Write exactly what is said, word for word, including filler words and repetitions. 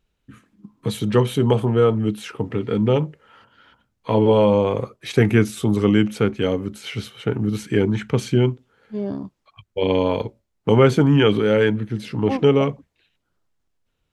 Was für Jobs wir machen werden, wird sich komplett ändern. Aber ich denke jetzt zu unserer Lebzeit, ja, wird sich das wahrscheinlich, wird es eher nicht passieren. Ja. Aber man weiß ja nie, also A I entwickelt sich immer Okay. schneller.